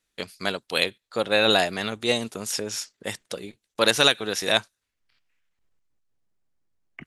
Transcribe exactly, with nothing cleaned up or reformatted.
que me lo puede correr a la de menos bien, entonces estoy, por eso la curiosidad.